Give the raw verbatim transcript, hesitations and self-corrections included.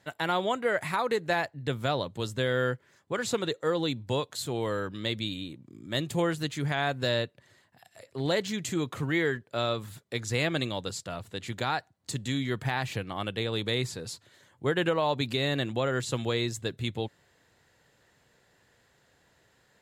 And I wonder, how did that develop? Was there, what are some of the early books or maybe mentors that you had that led you to a career of examining all this stuff, that you got to do your passion on a daily basis? Where did it all begin, and what are some ways that people...